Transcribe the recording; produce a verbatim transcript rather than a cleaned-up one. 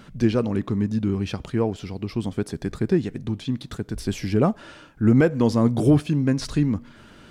Déjà dans les comédies de Richard Pryor ou ce genre de choses, en fait, c'était traité. Il y avait d'autres films qui traitaient de ces sujets-là. Le mettre dans un gros film mainstream